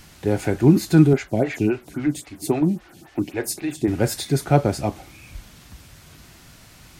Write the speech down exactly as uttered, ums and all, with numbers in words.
Der verdunstende Speichel kühlt die Zunge und letztlich den Rest des Körpers ab.